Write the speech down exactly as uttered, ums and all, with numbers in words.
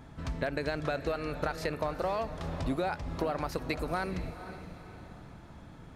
Dan dengan bantuan traction control juga keluar masuk tikungan